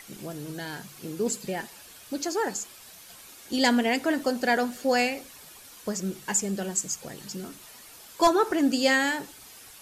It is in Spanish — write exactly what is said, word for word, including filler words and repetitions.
o en una industria muchas horas. Y la manera en que lo encontraron fue pues haciendo las escuelas, ¿no? ¿Cómo aprendía